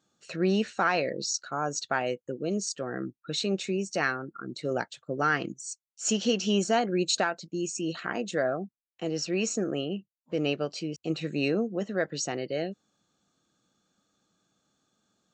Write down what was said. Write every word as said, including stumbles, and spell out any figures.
Three fires caused by the windstorm pushing trees down onto electrical lines. C K T Z reached out to B C Hydro and has recently been able to interview with a representative